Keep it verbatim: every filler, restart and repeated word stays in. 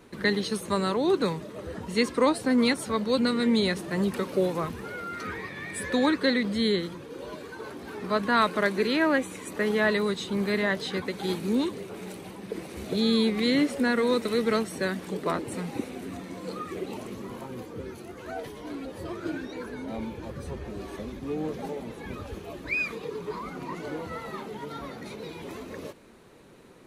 Количество народу. Здесь просто нет свободного места никакого. Столько людей. Вода прогрелась, стояли очень горячие такие дни. И весь народ выбрался купаться.